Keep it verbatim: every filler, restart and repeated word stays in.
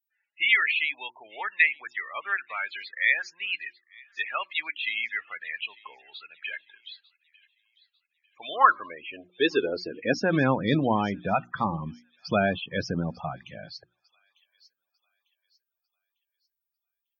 He or she will coordinate with your other advisors as needed to help you achieve your financial goals and objectives. For more information, visit us at s m l n y dot com slash S M L podcast.